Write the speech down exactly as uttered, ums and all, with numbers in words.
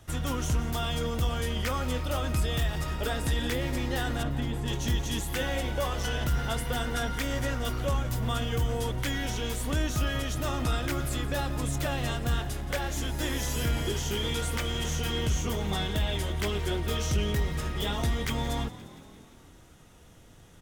Душу мою, но ее не троньте. Раздели меня на тысячи частей, Боже, останови вину кровь мою. Ты же слышишь, но молю тебя, пускай она дальше дышит. Дыши, слышишь, умоляю, только дыши. Я уйду